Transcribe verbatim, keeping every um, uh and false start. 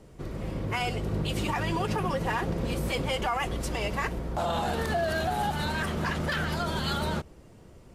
And if you have any more trouble with her, you send her directly to me, okay?